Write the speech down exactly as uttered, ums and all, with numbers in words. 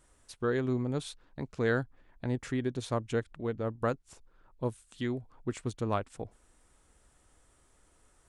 It's very luminous and clear, and he treated the subject with a breadth of view which was delightful.